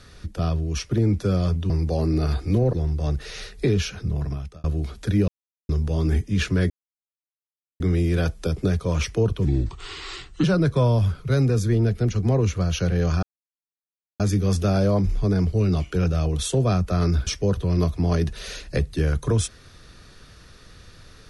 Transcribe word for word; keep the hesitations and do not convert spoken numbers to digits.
távú sprint duathlonban, norlonban és normál távú triatlonban is megmérettetnek a sportolók. És ennek a rendezvénynek nem csak Marosvásárhely a házigazdája, hanem holnap például Szovátán sportolnak majd egy cross